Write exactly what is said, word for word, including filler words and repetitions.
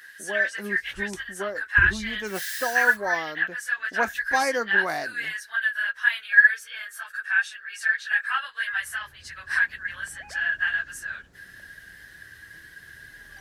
Where, who, who, who, who uses a Star Wand with Spider-Gwen. Who is one of the pioneers in self-compassion research, and I probably myself need to go back and re-listen to that episode.